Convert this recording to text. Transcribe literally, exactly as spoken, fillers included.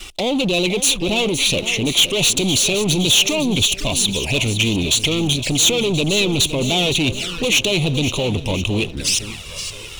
All the delegates, without exception, expressed themselves in the strongest possible heterogeneous terms concerning the nameless barbarity which they had been called upon to witness.